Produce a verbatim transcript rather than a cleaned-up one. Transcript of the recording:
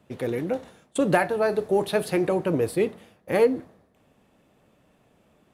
calendar. So that is why the courts have sent out a message, and